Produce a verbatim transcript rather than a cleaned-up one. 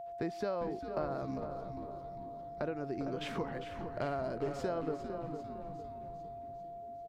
They sell, um, I don't know the English for it. Uh, they sell the